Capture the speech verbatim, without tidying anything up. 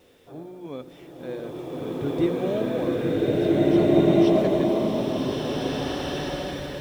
Ou heu heu, de démons, heu, qui j'en mange très, très peu.